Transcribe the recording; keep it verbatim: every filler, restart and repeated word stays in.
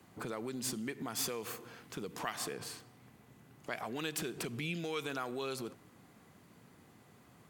because I wouldn't submit myself to the process. Right? I wanted to, to be more than I was with